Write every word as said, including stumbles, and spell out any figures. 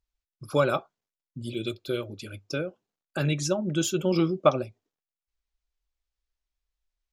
Voilà, dit le docteur au directeur, un exemple de ce dont je vous parlais.